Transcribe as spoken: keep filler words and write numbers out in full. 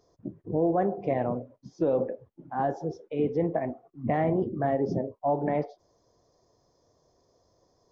Owen Caron served as his agent and Dhani Morrison organized